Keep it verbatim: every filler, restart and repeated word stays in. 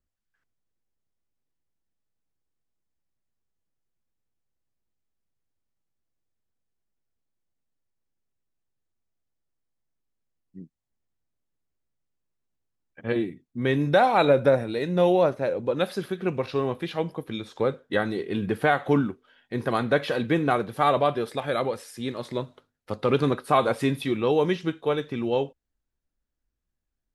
هي من ده على ده، لان هو ت- نفس الفكره برشلونه، ما فيش عمق في السكواد، يعني الدفاع كله انت ما عندكش قلبين على الدفاع على بعض يصلحوا يلعبوا اساسيين اصلا، فاضطريت انك تصعد اسينسيو اللي هو مش بالكواليتي الواو.